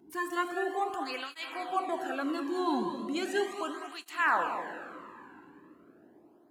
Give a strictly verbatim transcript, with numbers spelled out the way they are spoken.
जाज्लाखौ गन्थं एल'नायखौ बन्द' खालामनो बुं। बियो जोबोद मुगैथाव।